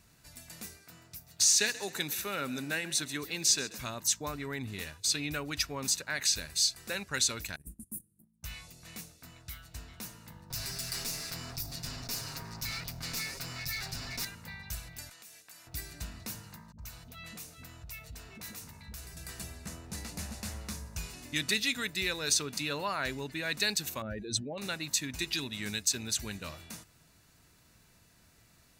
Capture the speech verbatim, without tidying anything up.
Set or confirm the names of your insert paths while you're in here, so you know which ones to access. Then press OK. Your DigiGrid D L S or D L I will be identified as one ninety-two digital units in this window.